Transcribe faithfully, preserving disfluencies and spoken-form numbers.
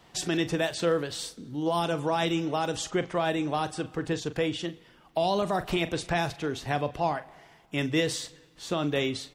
into that service. A lot of writing, a lot of script writing, lots of participation. All of our campus pastors have a part in this Sunday's